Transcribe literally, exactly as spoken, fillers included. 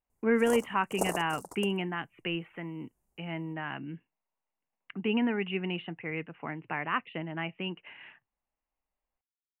we're really talking about being in that space and and um, being in the rejuvenation period before inspired action. And I think